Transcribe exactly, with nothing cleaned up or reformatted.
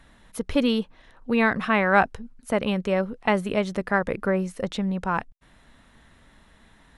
"It's a pity we aren't higher up," said Anthea, as the edge of the carpet grazed a chimney pot.